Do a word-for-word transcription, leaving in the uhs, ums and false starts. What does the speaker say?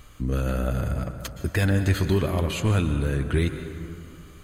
كان عندي فضول أعرف شو هالجريت